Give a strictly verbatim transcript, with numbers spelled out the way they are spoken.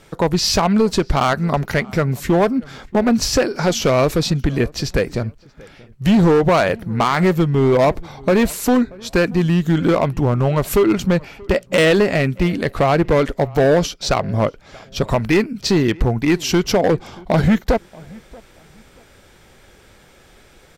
Så går vi samlet til parken omkring klokken fjorten, hvor man selv har sørget for sin billet til stadion. Vi håber, at mange vil møde op, og det er fuldstændig ligegyldigt, om du har nogen at følges med, da alle er en del af Kvartibolt og vores sammenhold. Så kom ind til punkt et Søtorvet og hyg dig.